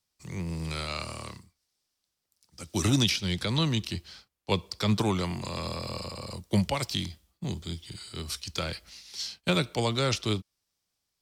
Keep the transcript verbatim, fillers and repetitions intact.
такой рыночной экономики под контролем компартии, ну, в Китае. Я так полагаю, что